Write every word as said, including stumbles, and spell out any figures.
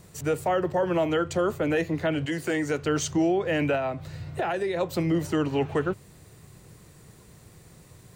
the fire department on their turf, and they can kind of do things at their school. And, uh, yeah, I think it helps them move through it a little quicker.